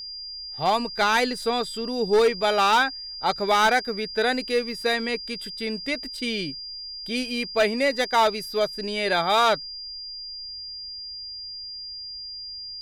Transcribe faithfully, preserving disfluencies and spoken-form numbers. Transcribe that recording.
हम काल्हिसँ शुरू होयवला अखबारक वितरणके विषयमे किछु चिन्तित छी। की ई पहिने जकाँ विश्वसनीय रहत?